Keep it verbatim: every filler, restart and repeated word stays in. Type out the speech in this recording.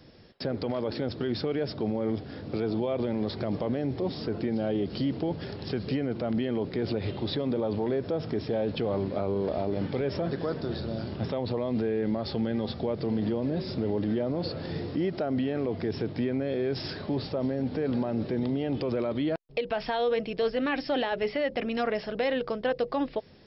Se han tomado acciones previsorias como el resguardo en los campamentos, se tiene ahí equipo, se tiene también lo que es la ejecución de las boletas que se ha hecho al, al, a la empresa. ¿De cuánto es la...? Estamos hablando de más o menos cuatro millones de bolivianos y también lo que se tiene es justamente el mantenimiento de la vía. El pasado veintidós de marzo la A B C determinó resolver el contrato con F O